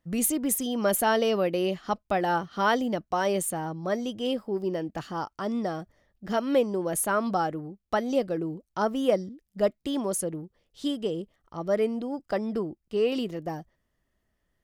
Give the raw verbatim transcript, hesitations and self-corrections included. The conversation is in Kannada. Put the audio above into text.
ಬಿಸಿ ಬಿಸಿ ಮಸಾಲೆ ವಡೆ, ಹಪ್ಪಳ, ಹಾಲಿನ ಪಾಯಸ, ಮಲ್ಲಿಗೇ ಹೂವಿನಂತಹ ಅನ್ನ, ಘಮ್ಮೆನ್ನುವ ಸಾಂಬಾರು, ಪಲ್ಯಗಳು, ಅವಿಯಲ್, ಗಟ್ಟಿ ಮೊಸರು, ಹೀಗೆ ಅವರೆಂದೂ ಕಂಡು ಕೇಳಿರದ